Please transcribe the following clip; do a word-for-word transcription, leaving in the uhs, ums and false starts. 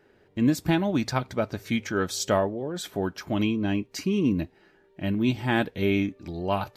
In this panel, we talked about the future of Star Wars for twenty nineteen, and we had a lot